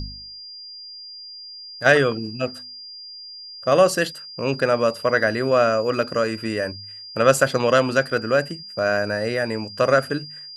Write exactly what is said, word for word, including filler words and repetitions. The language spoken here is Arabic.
ايوه بالظبط. خلاص قشطة، ممكن ابقى اتفرج عليه واقول لك رأيي فيه يعني. انا بس عشان ورايا مذاكرة دلوقتي، فانا ايه يعني مضطر اقفل.